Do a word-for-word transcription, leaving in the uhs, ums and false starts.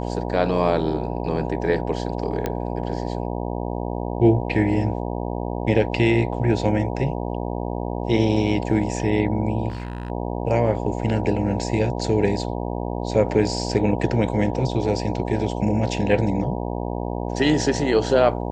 cercano al noventa y tres por ciento de, de precisión. Uh, qué bien. Mira que curiosamente eh, yo hice mi trabajo final de la universidad sobre eso. O sea, pues según lo que tú me comentas, o sea, siento que eso es como machine learning, ¿no? Sí, sí, sí, o sea,